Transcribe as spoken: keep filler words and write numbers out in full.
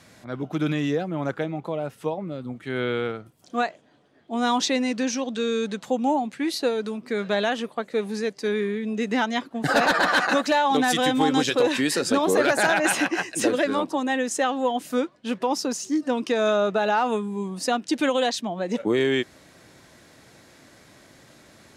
On a beaucoup donné hier, mais on a quand même encore la forme. Donc euh... Ouais, on a enchaîné deux jours de, de promo en plus. Donc euh, bah là, je crois que vous êtes une des dernières confrères. Donc là, on donc, a si vraiment tu notre... ton cul, ça serait non, cool. c'est pas ça, mais c'est, c'est vraiment qu'on a le cerveau en feu, je pense aussi. Donc euh, bah là, c'est un petit peu le relâchement, on va dire. Oui, oui.